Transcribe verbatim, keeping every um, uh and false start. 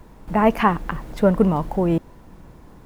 ได้ค่ะชวนคุณหมอคุย